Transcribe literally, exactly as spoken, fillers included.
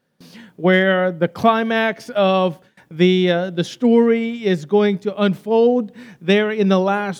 where the climax of the uh, the story is going to unfold there in the last